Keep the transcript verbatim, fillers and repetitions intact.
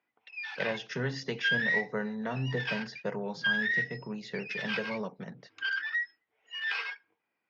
It has jurisdiction over non-defense federal scientific research and development.